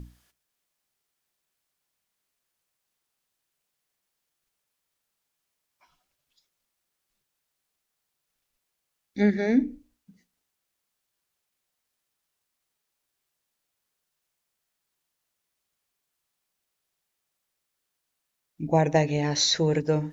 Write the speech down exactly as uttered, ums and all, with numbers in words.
Mhm. Guarda che è assurdo.